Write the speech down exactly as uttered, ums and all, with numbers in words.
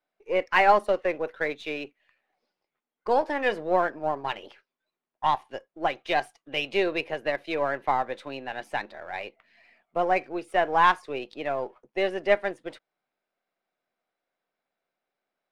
it. I also think with Krejci, goaltenders warrant more money off the, like, just, they do because they're fewer and far between than a center, right? But like we said last week, you know, there's a difference between